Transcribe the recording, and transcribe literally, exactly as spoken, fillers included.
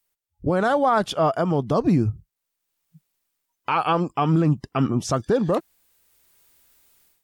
when I watch uh, M L W, I, I'm I'm linked. I'm, I'm sucked in, bro.